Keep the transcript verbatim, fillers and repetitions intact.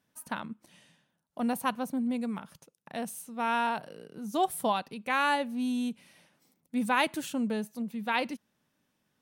haben. Und das hat was mit mir gemacht. Es war sofort, egal wie, wie weit du schon bist und wie weit ich